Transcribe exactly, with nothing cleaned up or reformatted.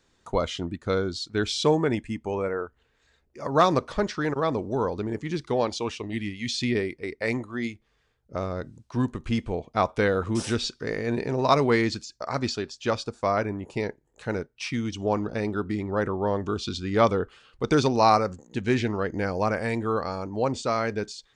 question, because there's so many people that are around the country and around the world. I mean, if you just go on social media, you see a, a angry uh, group of people out there who just, and in a lot of ways, it's obviously it's justified, and you can't kind of choose one anger being right or wrong versus the other. But there's a lot of division right now, a lot of anger on one side that's